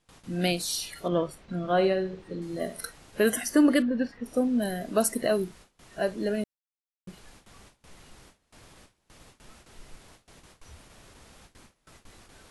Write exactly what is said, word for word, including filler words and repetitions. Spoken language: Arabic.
ماشي خلاص نغير في ال كده. تحسهم بجد دول تحسهم باسكت قوي. لبني